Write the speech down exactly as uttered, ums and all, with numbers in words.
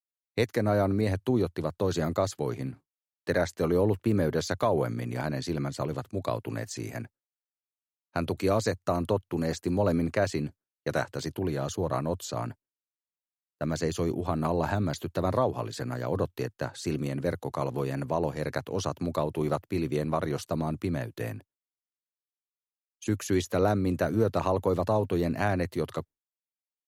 Hetken ajan miehet tuijottivat toisiaan kasvoihin. Teräste oli ollut pimeydessä kauemmin ja hänen silmänsä olivat mukautuneet siihen. Hän tuki asettaan tottuneesti molemmin käsin ja tähtäsi tulijaa suoraan otsaan. Tämä seisoi uhan alla hämmästyttävän rauhallisena ja odotti, että silmien verkkokalvojen valoherkät osat mukautuivat pilvien varjostamaan pimeyteen. Syksyistä lämmintä yötä halkoivat autojen äänet, jotka